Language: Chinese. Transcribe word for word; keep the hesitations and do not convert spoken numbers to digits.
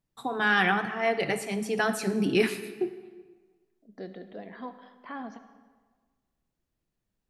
后妈，然后他还给他前妻当情敌。对对对，然后他好像